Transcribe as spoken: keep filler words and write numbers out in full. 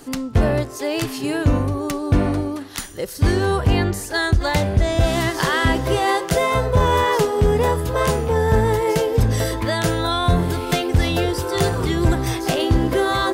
Birds a few, they flew in sunlight there. I get them out of my mind. Them all the things I used to do ain't gone.